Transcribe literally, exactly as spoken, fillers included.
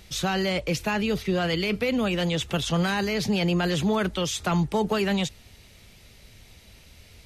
Al estadio Ciudad de Lepe no hay daños personales ni animales muertos, tampoco hay daños